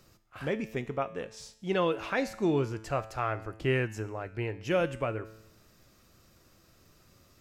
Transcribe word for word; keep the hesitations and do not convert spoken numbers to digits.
maybe think about this. You know, high school is a tough time for kids and like being judged by their